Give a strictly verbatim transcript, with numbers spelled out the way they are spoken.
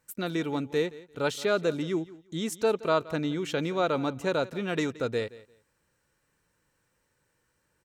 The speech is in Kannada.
ನಲ್ಲಿರುವಂತೆ ರಷ್ಯಾದಲ್ಲಿಯೂ ಈಸ್ಟರ್ ಪ್ರಾರ್ಥನೆಯು ಶನಿವಾರ ಮಧ್ಯರಾತ್ರಿ ನಡೆಯುತ್ತದೆ.